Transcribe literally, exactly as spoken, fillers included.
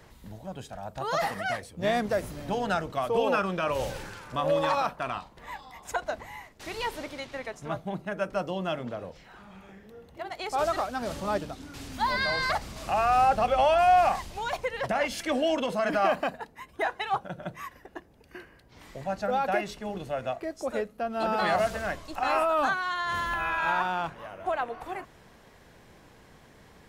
僕らとしたら当たったこと見たいですよね。ね、見たいですね。どうなるか、どうなるんだろう。魔法に当たったら。ちょっとクリアする気で言ってるからちょっと待って。魔法に当たったらどうなるんだろう。やめな、え、あ、なんかなんか唱えてた。ああ、食べ、ああ。燃える。大式ホールドされた。やめろ。おばちゃんに大式ホールドされた。結構減ったな。でもやられてない。ああ。ほらもうこれ。